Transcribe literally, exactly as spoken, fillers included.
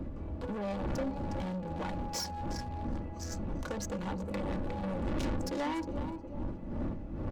red and white. Of course they have their own today,